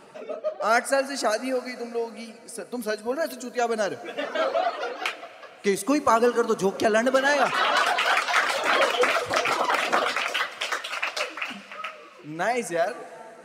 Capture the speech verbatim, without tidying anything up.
आठ साल से शादी हो गई तुम लोगों की, तुम सच बोल रहे हो तो चूतिया बना रहे हो कि इसको ही पागल कर दो, जोक क्या लंड बनाएगा? नाइस यार।